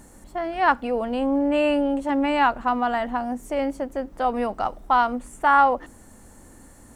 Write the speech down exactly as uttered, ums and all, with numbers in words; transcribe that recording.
ฉันอยากอยู่นิ่งๆฉันไม่อยากทำอะไรทั้งสิ้นฉันจะจมอยู่กับความเศร้า